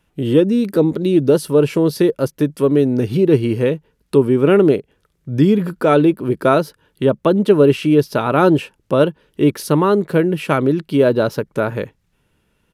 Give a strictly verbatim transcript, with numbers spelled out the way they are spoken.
यदि कंपनी दस वर्षों से अस्तित्व में नहीं रही है, तो विवरण में दीर्घकालिक विकास या पंचवर्षीय सारांश पर एक समान खंड शामिल किया जा सकता है।